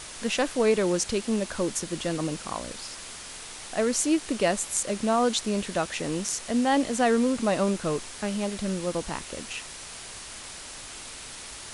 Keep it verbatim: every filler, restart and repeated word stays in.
The chef-waiter was taking the coats of the gentlemen callers. I received the guests, acknowledged the introductions, and then, as I removed my own coat, I handed him the little package.